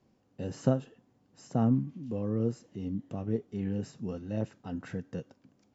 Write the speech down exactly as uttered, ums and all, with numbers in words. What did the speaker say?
as such some borrowers in public areas were left untreated